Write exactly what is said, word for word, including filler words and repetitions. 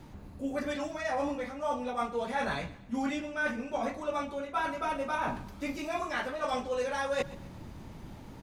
กูก็จะไปรู้ไหมว่ามึงไปข้างนอกมึงระวังตัวแค่ไหนอยู่ดีมึงมาถึงมึงบอกให้กูระวังตัวในบ้านในบ้านในบ้านจริงๆแล้วมึงอาจจะไม่ระวังตัวเลยก็ได้เว้ย